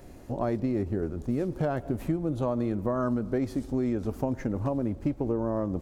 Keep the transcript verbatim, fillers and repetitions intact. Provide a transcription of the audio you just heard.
idea here that the impact of humans on the environment basically is a function of how many people there are on the